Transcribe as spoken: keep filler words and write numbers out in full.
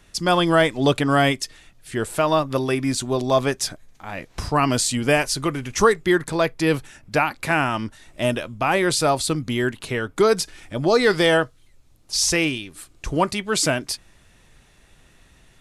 Smelling right, looking right. If you're a fella, the ladies will love it. I promise you that. So go to Detroit Beard Collective dot com and buy yourself some beard care goods. And while you're there, save twenty percent.